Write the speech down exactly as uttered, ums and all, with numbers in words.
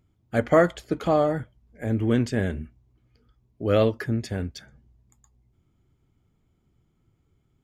I parked the car and went in, well content.